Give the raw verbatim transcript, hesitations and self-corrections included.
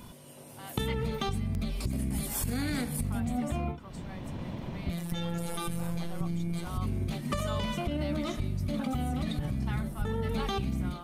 Uh, second reason is that they know mm. crisis or crossroads in their career and they want to talk about what their options are, resolve some of their issues, perhaps clarify what their values are.